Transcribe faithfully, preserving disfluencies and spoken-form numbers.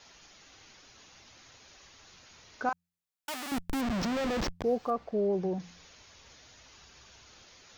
Как делать кока-колу?